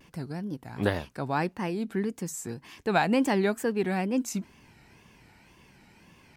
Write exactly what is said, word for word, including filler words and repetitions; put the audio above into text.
다고 합니다. 네. 그러니까 와이파이, 블루투스, 또 많은 전력 소비를 하는 집